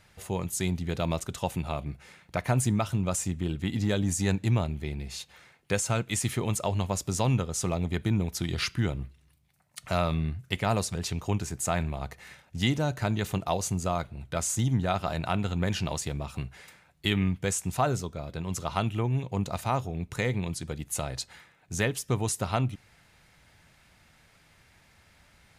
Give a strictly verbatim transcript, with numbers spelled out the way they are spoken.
vor uns sehen, die wir damals getroffen haben. Da kann sie machen, was sie will. Wir idealisieren immer ein wenig. Deshalb ist sie für uns auch noch was Besonderes, solange wir Bindung zu ihr spüren. Ähm, egal aus welchem Grund es jetzt sein mag. Jeder kann dir von außen sagen, dass sieben Jahre einen anderen Menschen aus ihr machen. Im besten Fall sogar, denn unsere Handlungen und Erfahrungen prägen uns über die Zeit. Selbstbewusste Handlungen